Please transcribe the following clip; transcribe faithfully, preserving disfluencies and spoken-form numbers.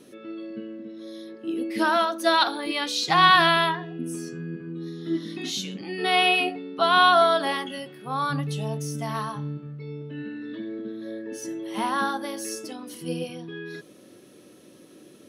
You called all your shots, shooting a ball at the corner truck stop. Somehow this don't feel